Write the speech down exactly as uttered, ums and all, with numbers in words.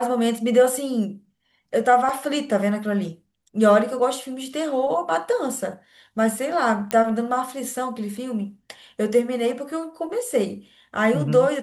momentos me deu assim. Eu tava aflita vendo aquilo ali. E olha que eu gosto de filmes de terror, matança. Mas sei lá, tava me dando uma aflição aquele filme. Eu terminei porque eu comecei. Aí o Uhum. dois